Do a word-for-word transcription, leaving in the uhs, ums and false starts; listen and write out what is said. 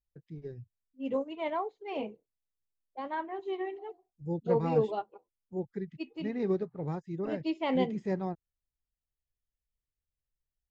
करती है। हीरोइन है ना उसमें, क्या नाम है उस हीरोइन का? वो जो भी प्रभास। होगा। वो कृति, कृति नहीं नहीं वो तो प्रभास हीरो है। कृति सेनन। कृति सेनन।